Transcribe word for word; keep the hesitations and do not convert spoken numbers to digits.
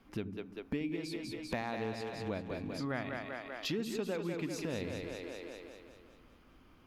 the, the, the biggest, biggest baddest, baddest weapons. Right. Right. Just so that we could say,